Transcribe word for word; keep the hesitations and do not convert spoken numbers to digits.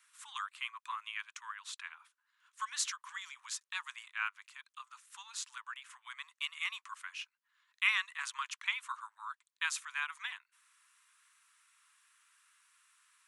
Fuller came upon the editorial staff, for Mister Greeley was ever the advocate of the fullest liberty for women in any profession, and as much pay for her work as for that of men.